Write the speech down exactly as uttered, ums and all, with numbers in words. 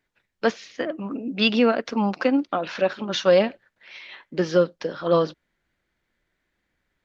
بس بيجي وقت ممكن على الفراخ المشوية. بالظبط خلاص.